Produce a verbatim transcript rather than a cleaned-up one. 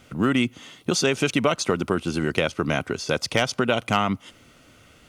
Rudy, you'll save fifty bucks toward the purchase of your Casper mattress. That's Casper dot com.